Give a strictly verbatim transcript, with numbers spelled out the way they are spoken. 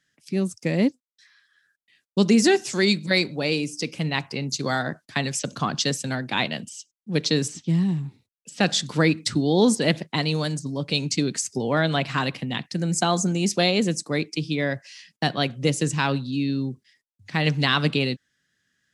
feels good. Well, these are three great ways to connect into our kind of subconscious and our guidance, which is yeah. such great tools. If anyone's looking to explore and like how to connect to themselves in these ways, it's great to hear that like, this is how you kind of navigated.